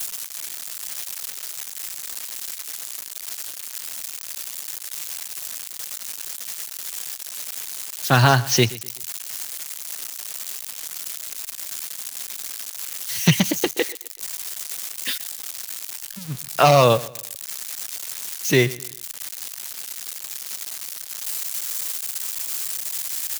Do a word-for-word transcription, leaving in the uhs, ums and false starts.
Ajá, sí. Oh, sí.